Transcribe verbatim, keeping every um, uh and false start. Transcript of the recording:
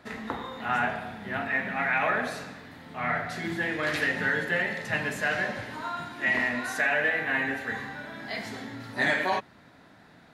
Uh, yeah, and our hours are Tuesday, Wednesday, Thursday, ten to seven, and Saturday, nine to three. Excellent. And if